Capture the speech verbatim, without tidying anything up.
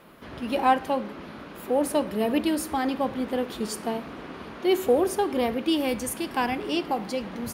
क्योंकि earth of force of gravity उस पानी को अपनी तरफ खींचता है। तो ये फोर्स ऑफ ग्रेविटी है जिसके कारण एक ऑब्जेक्ट दूसरे